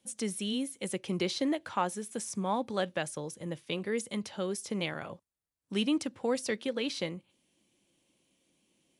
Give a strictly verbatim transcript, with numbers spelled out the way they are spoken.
disease is a condition that causes the small blood vessels in the fingers and toes to narrow, leading to poor circulation